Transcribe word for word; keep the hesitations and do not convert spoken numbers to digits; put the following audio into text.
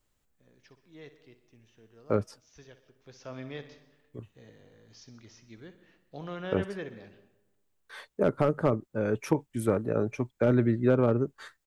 e, çok iyi etki ettiğini söylüyorlar. Evet. Sıcaklık ve samimiyet Hı. e, simgesi gibi. Onu Evet. önerebilirim yani. Ya kankam, e, çok güzel, yani çok değerli bilgiler verdin.